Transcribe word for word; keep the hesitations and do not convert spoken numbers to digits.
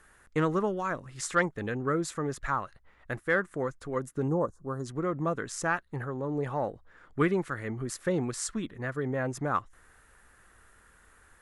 In a little while he strengthened and rose from his pallet, and fared forth towards the north, where his widowed mother sat in her lonely hall, waiting for him whose fame was sweet in every man's mouth.